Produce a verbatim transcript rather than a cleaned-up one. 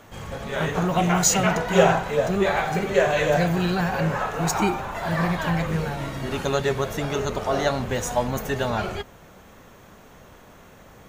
perlukan masa untuk ya, ya, itu ya, jadi ya, ya. Alhamdulillah mesti ada rengket-rengketnya lah. Jadi kalau dia buat single satu kali yang best, kamu mesti dengar.